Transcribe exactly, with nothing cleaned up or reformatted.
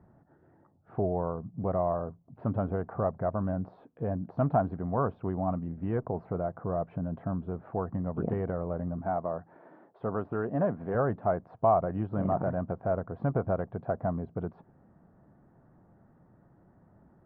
for what are sometimes very corrupt governments, and sometimes even worse, we want to be vehicles for that corruption in terms of forking over yeah. data or letting them have our servers. They're in a very tight spot. I usually am not that empathetic or sympathetic to tech companies, but it's